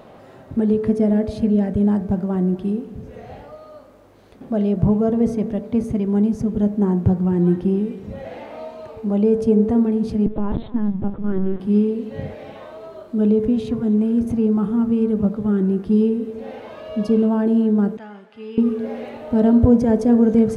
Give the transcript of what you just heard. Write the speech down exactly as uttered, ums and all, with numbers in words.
मलिखचराट श्री आदिनाथ भगवान की, बोले भूगर्भ से प्रकटित श्री मुनि सुब्रतनाथ भगवान की, बोले चिंतामणि श्री पार्शनाथ भगवान की, बोले विश्ववन्नी श्री महावीर भगवान की, जिनवाणी माता की, परम पूज्य आचार्य गुरुदेव